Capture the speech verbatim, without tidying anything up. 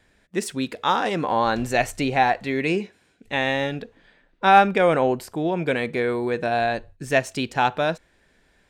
This week I am on Zesty Hat duty, and I'm going old school. I'm gonna go with a Zesty Tapa.